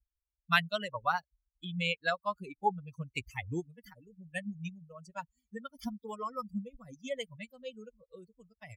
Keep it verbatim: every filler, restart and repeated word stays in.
มันก็เลยบอกว่าอีเมลแล้วก็คืออีปุ้มมันเป็นคนติดถ่ายรูปมันก็ถ่ายรูปมุมนั้นมุมนี้มุมโน้นใช่ป่ะแล้วมันก็ทำตัวร้อนรนทนไม่ไหวเหี้ยอะไรของแม่งก็ไม่รู้แล้วเออทุกคนก็แปลก